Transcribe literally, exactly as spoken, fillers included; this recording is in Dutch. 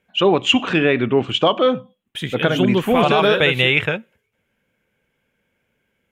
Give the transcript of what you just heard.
Zo wordt zoek gereden door Verstappen. Precies, dat kan ik me niet voorstellen. P negen.